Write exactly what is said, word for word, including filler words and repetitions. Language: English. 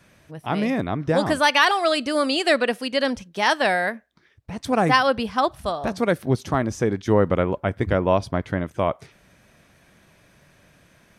with me. I'm in. I'm down. Well, because like I don't really do them either, but if we did them together, that's what I. That would be helpful. That's what I was trying to say to Joy, but I, I think I lost my train of thought.